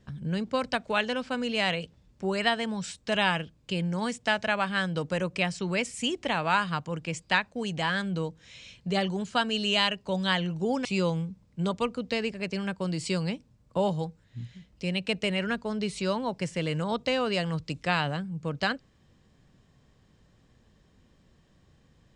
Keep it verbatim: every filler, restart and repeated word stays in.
No importa cuál de los familiares pueda demostrar que no está trabajando, pero que a su vez sí trabaja porque está cuidando de algún familiar con alguna condición, no porque usted diga que tiene una condición, ¿eh? Ojo, uh-huh. tiene que tener una condición o que se le note o diagnosticada, importante.